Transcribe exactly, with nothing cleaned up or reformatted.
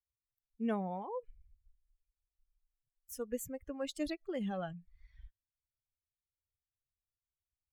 No, co bychom k tomu ještě řekli, hele?